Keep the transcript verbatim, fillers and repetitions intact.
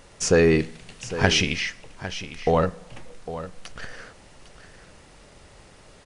say, say hashish, hashish, or or